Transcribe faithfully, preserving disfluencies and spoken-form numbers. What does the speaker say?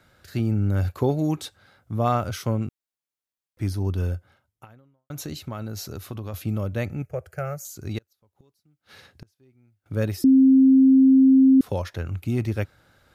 Trin Kohut war schon Episode einundneunzig meines Fotografie Neu Denken Podcasts, jetzt vor kurzem. Deswegen werde ich sie vorstellen und gehe direkt